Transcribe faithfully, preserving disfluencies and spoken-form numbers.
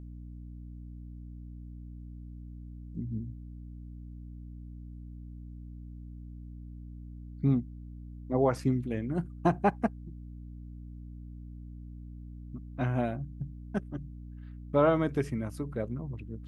Ujú. Mm, agua simple, ¿no? Ajá. Probablemente sin azúcar, ¿no? Porque